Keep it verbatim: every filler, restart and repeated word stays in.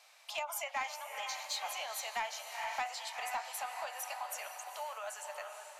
que a ansiedade não deixa a gente fazer. A ansiedade faz a gente prestar atenção em coisas que aconteceram no futuro, às vezes até